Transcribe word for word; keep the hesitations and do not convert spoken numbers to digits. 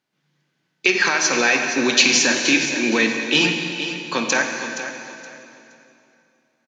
It has a light which is active when in contact.